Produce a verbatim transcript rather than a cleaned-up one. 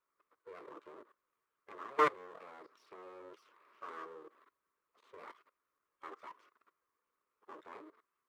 you're looking. And I love you as change from shift and text. Okay?